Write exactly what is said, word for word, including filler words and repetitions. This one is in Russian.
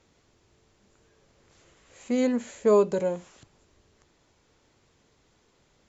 фильм федора